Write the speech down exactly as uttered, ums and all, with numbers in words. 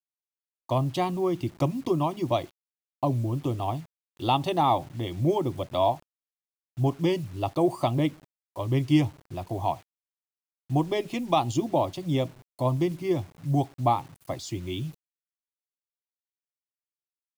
Còn cha nuôi thì cấm tôi nói như vậy. Ông muốn tôi nói, làm thế nào để mua được vật đó? Một bên là câu khẳng định, còn bên kia là câu hỏi. Một bên khiến bạn rũ bỏ trách nhiệm, còn bên kia buộc bạn phải suy nghĩ.